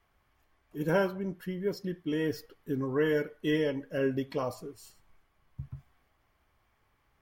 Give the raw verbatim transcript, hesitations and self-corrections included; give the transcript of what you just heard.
It has been previously placed in rare A and L D classes.